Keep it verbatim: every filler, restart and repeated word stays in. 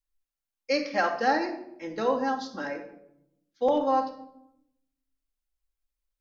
Ik help dy en do helpst my. Foarwurd.